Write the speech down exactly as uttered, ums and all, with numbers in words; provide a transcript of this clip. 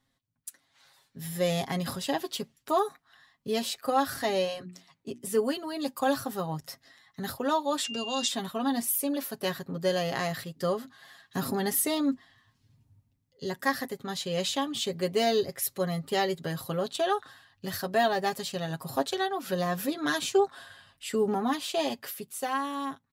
ואני חושבת שפה יש כוח, זה ווין ווין לכל החברות. אנחנו לא ראש בראש, אנחנו לא מנסים לפתח את מודל ה-איי איי הכי טוב, אנחנו מנסים לקחת את מה שיש שם, שגדל אקספוננטיאלית ביכולות שלו, לחבר לדאטה של הלקוחות שלנו, ולהביא משהו שהוא ממש קפיצה